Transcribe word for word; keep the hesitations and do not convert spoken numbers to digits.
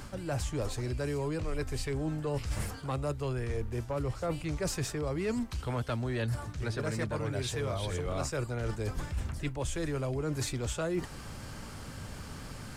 la ciudad, secretario de Gobierno en este segundo mandato de, de Pablo Habkin. ¿Qué hace, Seba? ¿Bien? ¿Cómo estás? Muy bien. Gracias, Gracias por, por venir, Seba. Seba. Es un placer tenerte. Tipo serio, laburante si los hay.